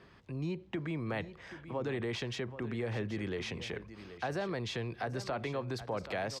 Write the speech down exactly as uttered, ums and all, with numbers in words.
need to be met for the relationship to be a healthy relationship. As I mentioned at the starting of this podcast,